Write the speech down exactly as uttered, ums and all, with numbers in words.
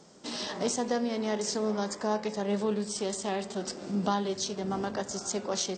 ეს ადამიანი არის, რომელმაც გააკეთა რევოლუცია საერთოდ ბალეტში და მამაკაცის ცეკვაში.